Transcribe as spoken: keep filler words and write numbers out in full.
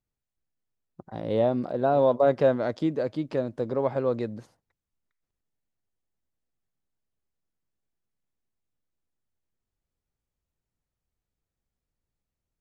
ايام، لا والله كان اكيد اكيد كانت تجربة حلوة جدا.